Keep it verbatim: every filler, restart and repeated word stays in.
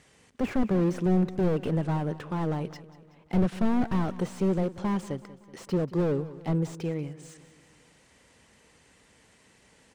The shrubberies loomed big in the violet twilight, and afar out the sea lay placid, steel blue, and mysterious.